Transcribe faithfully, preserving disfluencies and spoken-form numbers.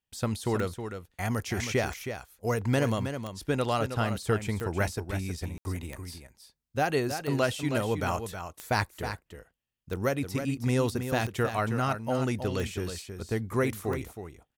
some sort some of sort of amateur, amateur chef, chef, or at minimum, or at minimum spend a lot spend of time, time searching, searching for recipes, for recipes and, ingredients. and ingredients. That is, that is unless, unless you know, you about, know about Factor. Factor. The ready-to-eat meals at Factor are not only delicious, but they're great for you.